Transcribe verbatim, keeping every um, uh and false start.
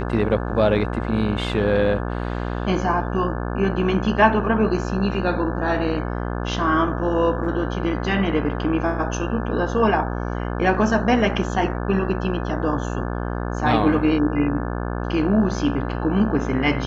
ti devi preoccupare che ti finisce. Esatto, io ho dimenticato proprio che significa comprare shampoo, prodotti del genere, perché mi faccio tutto da sola e la cosa bella è che sai quello che ti metti addosso, sai quello No, che, che usi, perché comunque se leggi